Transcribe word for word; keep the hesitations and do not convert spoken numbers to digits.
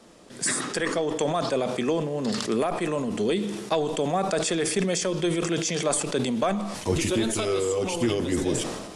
Trec automat de la pilonul unu la pilonul doi, automat acele firme și-au doi virgulă cinci la sută din bani. Au citit, au citit Robin Hood.